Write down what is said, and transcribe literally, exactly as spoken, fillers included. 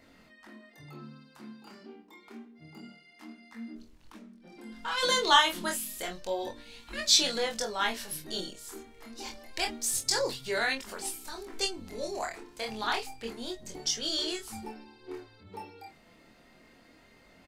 Island life was simple, and she lived a life of ease. Yet Pip still yearned for something more than life beneath the trees.